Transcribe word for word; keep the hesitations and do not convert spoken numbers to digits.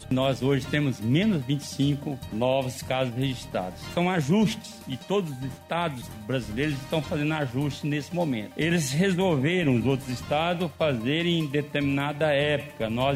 Nós hoje temos menos vinte e cinco novos casos registrados. São ajustes e todos os estados brasileiros estão fazendo ajustes nesse momento. Eles resolveram, os outros estados, fazerem em determinada época. Nós